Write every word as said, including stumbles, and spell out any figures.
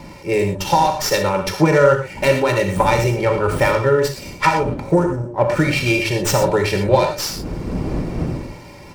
in talks and on Twitter and when advising younger founders how important appreciation and celebration was.